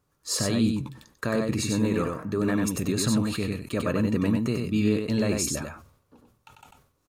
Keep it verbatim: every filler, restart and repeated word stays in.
Said cae prisionero de una misteriosa mujer que aparentemente vive en la isla.